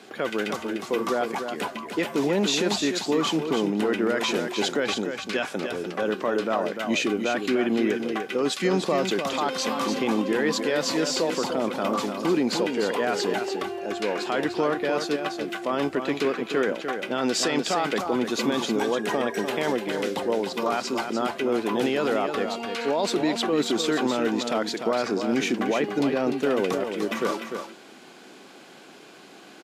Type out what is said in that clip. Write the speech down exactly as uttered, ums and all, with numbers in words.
covering for photographic gear. If the wind shifts the explosion plume in your direction, discretion is definitely the better part of valor. You should evacuate immediately. Those fume clouds are toxic, containing various gaseous sulfur compounds, including sulfuric acid, as well as hydrochloric acid and fine particulate material. Now, on the same topic, let me just mention that electronic and camera gear, as well as glasses, binoculars, and any other optics, will also be exposed to a certain amount of these toxic gases, and you should wipe them down thoroughly after your trip.